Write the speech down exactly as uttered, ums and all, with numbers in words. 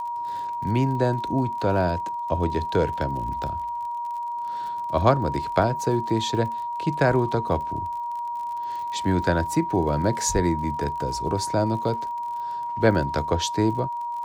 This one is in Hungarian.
Mindent úgy talált, ahogy a törpe mondta. A harmadik pálcaütésre kitárult a kapu, és miután a cipóval megszelídítette az oroszlánokat, bement a kastélyba,